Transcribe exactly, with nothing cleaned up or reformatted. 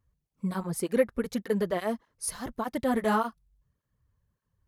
நாம சிகரெட் பிடிச்சுட்டு இருந்தத சார் பாத்துட்டாருடா.